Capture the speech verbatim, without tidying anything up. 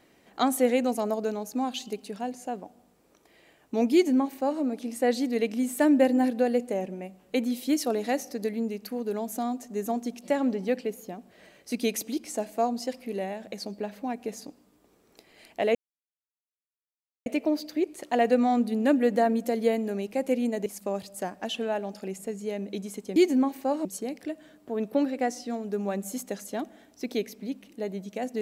inséré dans un ordonnancement architectural savant. Mon guide m'informe qu'il s'agit de l'église San Bernardo alle Terme, édifiée sur les restes de l'une des tours de l'enceinte des antiques thermes de Dioclétien, ce qui explique sa forme circulaire et son plafond à caisson. Elle a été construite à la demande d'une noble dame italienne nommée Caterina de Sforza, à cheval entre les seizième et dix-septième guide m'informe siècle pour une congrégation de moines cisterciens, ce qui explique la dédicace de